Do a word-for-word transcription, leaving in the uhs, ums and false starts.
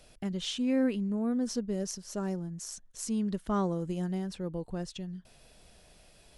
and a sheer, enormous abyss of silence seemed to follow the unanswerable question.